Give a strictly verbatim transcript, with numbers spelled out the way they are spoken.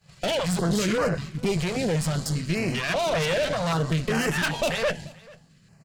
Oh, for sure. Big anyways on T V. Yeah. Oh, yeah. A lot of big guys.